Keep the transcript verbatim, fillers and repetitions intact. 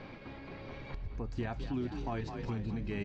But the absolute highest point in the game